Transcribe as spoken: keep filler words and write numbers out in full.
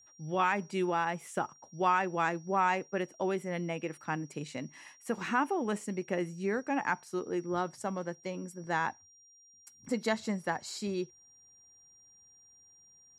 Why do I suck? Why, why, why? But it's always in a negative connotation. So have a listen, because you're going to absolutely love some of the things that, suggestions that she